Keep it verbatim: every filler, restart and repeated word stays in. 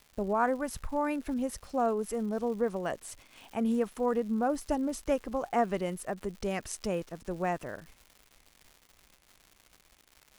The water was pouring from his clothes in little rivulets, and he afforded most unmistakable evidence of the damp state of the weather.